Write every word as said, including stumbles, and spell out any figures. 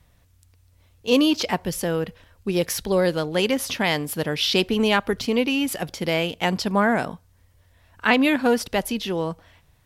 In each episode, we explore the latest trends that are shaping the opportunities of today and tomorrow. I'm your host, Betsy Jewell,